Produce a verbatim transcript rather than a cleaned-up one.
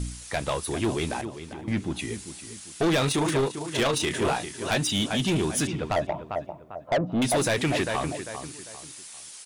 感到左右为难，犹豫不决。欧阳修说，只要写出来，韩琦一定有自己的办法。韩琦坐在政治堂。